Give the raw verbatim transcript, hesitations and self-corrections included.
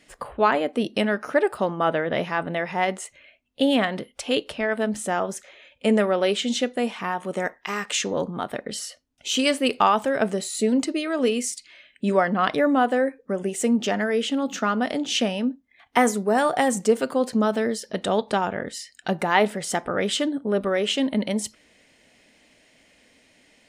quiet the inner critical mother they have in their heads, and take care of themselves in the relationship they have with their actual mothers. She is the author of the soon-to-be-released You Are Not Your Mother, Releasing Generational Trauma and Shame, as well as Difficult Mothers, Adult Daughters, a guide for separation, liberation, and inspiration.